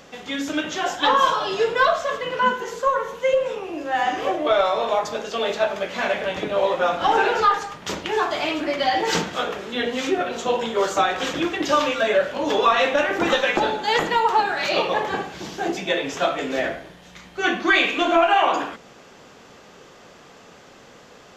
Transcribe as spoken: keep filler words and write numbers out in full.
Do some adjustments. Oh, you know something about this sort of thing, then? Well, a locksmith is only a type of mechanic, and I do know all about oh, that. Oh, you're not, you're not the angry, then? Uh, you, you haven't told me your side, but you can tell me later. Oh, I had better free the victim. Oh, there's no hurry. Oh, fancy getting stuck in there. Good grief, look on on!